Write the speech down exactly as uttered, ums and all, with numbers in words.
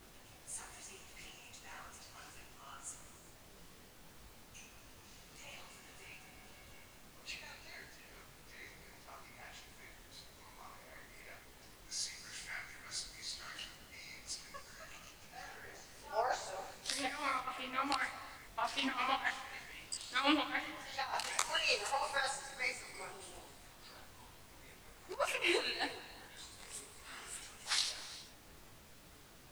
No more. Buffy, no more. No more. Yeah, it's clean. How fast is face of one? Look at him.